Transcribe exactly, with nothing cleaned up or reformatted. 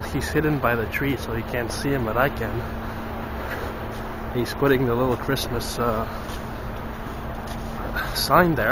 He's hidden by the tree so you can't see him, but I can. He's putting the little Christmas uh, sign there.